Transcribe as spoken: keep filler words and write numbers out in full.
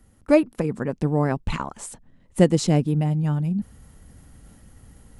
"Great favorite at the royal palace," said the Shaggy Man, yawning.